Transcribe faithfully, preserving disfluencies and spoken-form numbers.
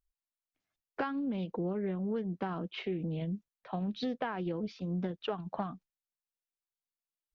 当美国人问到去年同志大游行的状况